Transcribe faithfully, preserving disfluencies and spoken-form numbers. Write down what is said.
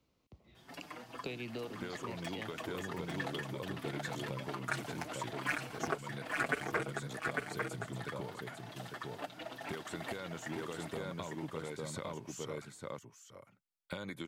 Teos on julkaistu ja Suomen julkaistu tuhatyhdeksänsataakolmekymmentäyksi, suomennettu tuhatyhdeksänsataaseitsemänkymmentäkolme. Teoksen käännös julkaistaan alkuperäisessä asussaan. Äänitys